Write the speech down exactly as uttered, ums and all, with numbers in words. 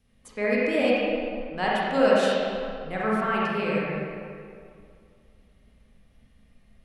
It's very big, much bush, never find here.